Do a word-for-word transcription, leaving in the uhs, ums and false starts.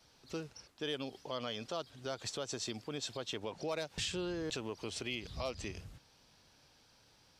Terenul a înaintat, dacă situația se impune, se face evacuarea și se vor construi alte